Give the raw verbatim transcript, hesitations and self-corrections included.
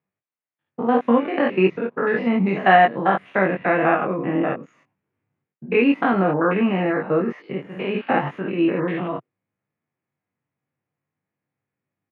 Let's look at the Facebook person who said, let's try to start out with Windows. Based on the wording in their post, it's very fast to the original.